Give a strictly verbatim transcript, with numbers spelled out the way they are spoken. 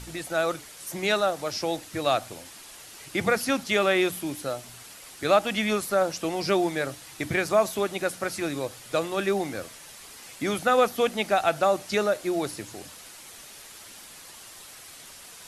написано, говорит, смело вошел к Пилату и просил тело Иисуса. Пилат удивился, что он уже умер, и, призвав сотника, спросил его, давно ли умер. И, узнав от сотника, отдал тело Иосифу.